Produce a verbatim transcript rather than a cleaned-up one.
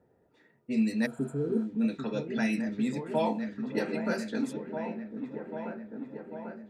In the next tutorial, I'm going to cover playing a music file. If you have any questions,